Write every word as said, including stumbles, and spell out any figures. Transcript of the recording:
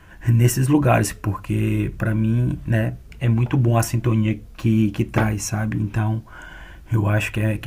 nesses lugares, porque para mim, né, é muito bom a sintonia que, que traz, sabe? Então eu acho que é,